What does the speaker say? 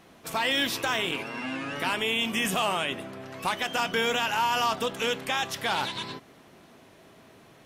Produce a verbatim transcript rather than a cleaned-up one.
Fejőstáig! Kemény dizájn! Fekete bőrrel állatot, öt kácska!